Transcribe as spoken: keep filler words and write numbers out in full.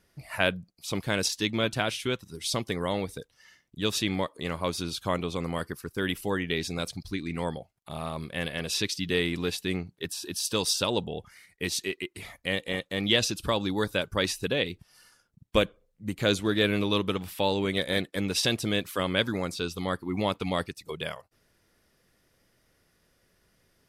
had some kind of stigma attached to it, that there's something wrong with it. You'll see more, you know, houses, condos on the market for thirty, forty days, and that's completely normal. Um, and, and a sixty day listing, it's, it's still sellable. It's, it, it, and, and yes, it's probably worth that price today, but because we're getting a little bit of a following, and, and the sentiment from everyone says the market, we want the market to go down.